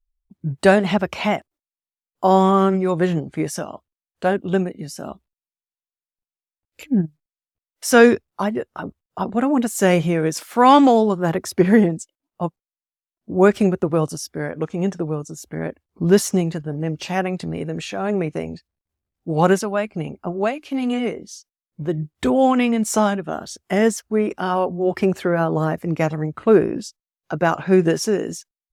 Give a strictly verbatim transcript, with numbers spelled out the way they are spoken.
don't have a cap on your vision for yourself. Don't limit yourself. So I, I, I, what I want to say here is, from all of that experience of working with the worlds of spirit, looking into the worlds of spirit, listening to them, them chatting to me, them showing me things, what is awakening? Awakening is the dawning inside of us as we are walking through our life and gathering clues about who this is,